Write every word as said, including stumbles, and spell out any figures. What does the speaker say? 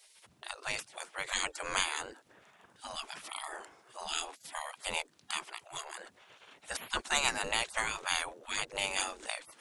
at least with regard to man. A love for, a love for any definite woman is something in the nature of a widening of the